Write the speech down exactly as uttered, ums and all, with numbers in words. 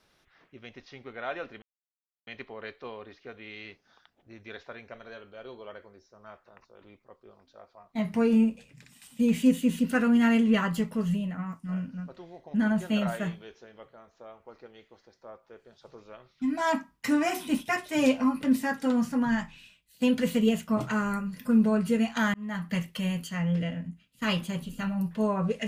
i venticinque gradi, altrimenti poveretto rischia di, di- di restare in camera di albergo con l'aria condizionata, cioè lui proprio non ce la fa. E poi si, si- si- si fa rovinare il viaggio così, no? Eh, Non, non- Ma tu con, non con ha chi andrai senso. invece in vacanza? Con qualche amico quest'estate? Hai pensato già? Ma quest'estate ho pensato, insomma, sempre se riesco a coinvolgere Anna, perché c'è il, sai, cioè, ci siamo un po'